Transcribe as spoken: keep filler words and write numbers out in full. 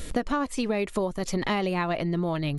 The party rode forth at an early hour in the morning.